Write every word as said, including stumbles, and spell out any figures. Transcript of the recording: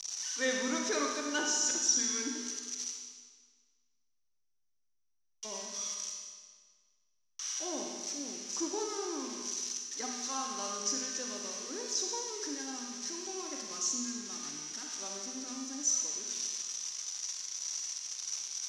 왜 물음표로 끝났어 질문이? 어, 어, 어, 그거는 약간 나는 들을 때마다 왜 저거는 그냥 평범하게 더 맛있는 맛 아닌가? 라는 생각 항상 했었거든.